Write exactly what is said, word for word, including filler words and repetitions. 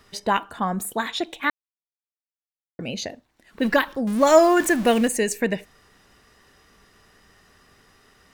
dot com slash academy information. We've got loads of bonuses for the